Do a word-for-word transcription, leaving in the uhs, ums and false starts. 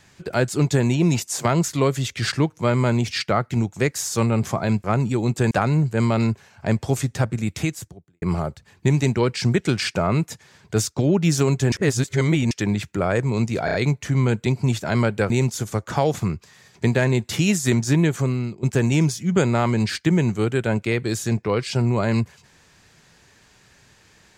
als Unternehmen nicht zwangsläufig geschluckt, weil man nicht stark genug wächst, sondern vor allem dran, ihr Unternehmen dann, wenn man ein Profitabilitätsproblem hat. Nimm den deutschen Mittelstand. Das Gros dieser Unternehmen können ständig bleiben und die Eigentümer denken nicht einmal daran, zu verkaufen. Wenn deine These im Sinne von Unternehmensübernahmen stimmen würde, dann gäbe es in Deutschland nur ein